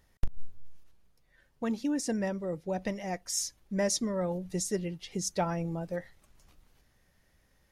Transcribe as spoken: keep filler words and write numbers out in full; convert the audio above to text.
When he was a member of Weapon X, Mesmero visited his dying mother.